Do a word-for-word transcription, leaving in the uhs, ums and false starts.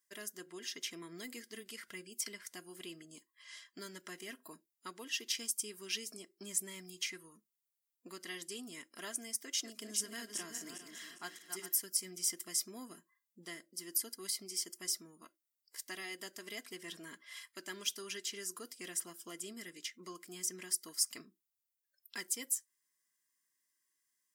гораздо больше, чем о многих других правителях того времени, но на поверку о большей части его жизни не знаем ничего. Год рождения разные источники называют разный, от девятьсот семьдесят восьмого до девятьсот восемьдесят восьмого. Вторая дата вряд ли верна, потому что уже через год Ярослав Владимирович был князем ростовским. Отец